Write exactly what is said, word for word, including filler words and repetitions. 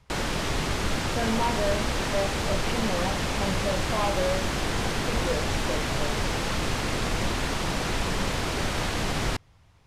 Her mother was a funeral and her father a figure skater.